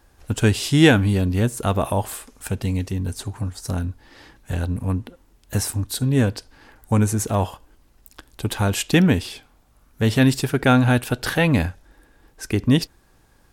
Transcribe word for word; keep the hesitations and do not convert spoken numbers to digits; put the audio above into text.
Natürlich hier im Hier und Jetzt, aber auch für Dinge, die in der Zukunft sein werden. Und es funktioniert. Und es ist auch total stimmig, wenn ich ja nicht die Vergangenheit verdränge. Es geht nicht